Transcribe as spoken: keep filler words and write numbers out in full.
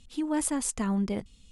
He was astounded.